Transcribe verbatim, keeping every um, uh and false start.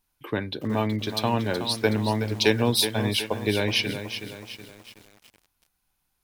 frequent among Gitanos than among the general Spanish population.